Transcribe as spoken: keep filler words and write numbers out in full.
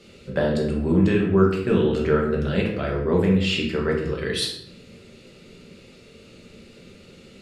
The abandoned wounded were killed during the night by roving Sheikh irregulars.